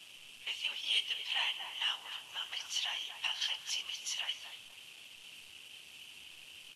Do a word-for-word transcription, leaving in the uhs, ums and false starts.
Beth yw hyd y pren nawr mewn metrau a chentimetrau?